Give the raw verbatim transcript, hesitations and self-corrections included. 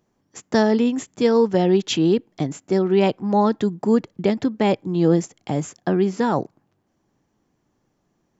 sterling's still very cheap and still react more to good than to bad news as a result